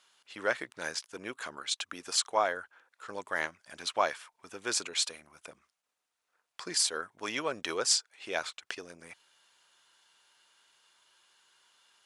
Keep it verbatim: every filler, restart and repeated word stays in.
He recognized the newcomers to be the squire, Colonel Graham, and his wife, with a visitor staying with them. "Please, sir, will you undo us?" he asked appealingly.